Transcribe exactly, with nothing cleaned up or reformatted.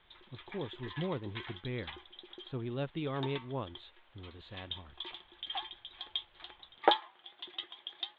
of course, was more than he could bear, so he left the army at once and with a sad heart.